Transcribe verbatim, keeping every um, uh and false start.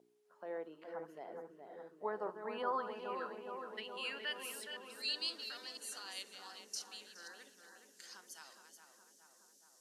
clarity comes in, where the real you, the you that's screaming from inside wanting to be heard, comes out.